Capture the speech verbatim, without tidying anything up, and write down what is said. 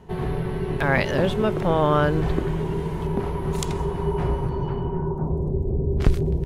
Alright, there's my pawn.